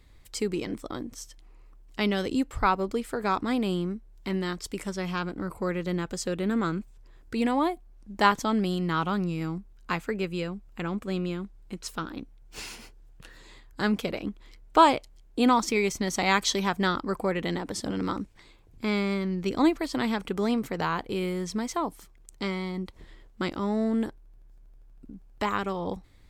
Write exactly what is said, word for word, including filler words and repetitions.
to be influenced. I know that you probably forgot my name, and that's because I haven't recorded an episode in a month. But you know what? That's on me, not on you. I forgive you. I don't blame you. It's fine. I'm kidding. But in all seriousness, I actually have not recorded an episode in a month. And the only person I have to blame for that is myself and my own battle